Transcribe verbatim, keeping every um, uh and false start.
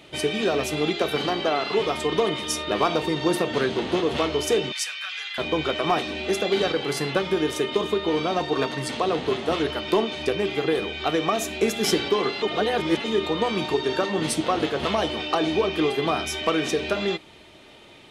Seguida la señorita Fernanda Rodas Ordóñez. La banda fue impuesta por el doctor Osvaldo Celis, vicealcalde del Cantón Catamayo. Esta bella representante del sector fue coronada por la principal autoridad del cantón, Janet Guerrero. Además, este sector maneja el desarrollo económico del G A T municipal de Catamayo, al igual que los demás. Para el certamen